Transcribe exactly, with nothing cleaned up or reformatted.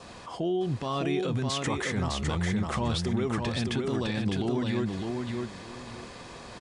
Whole body Whole of instruction, body of instruction on them when you cross the river to enter the land the Lord your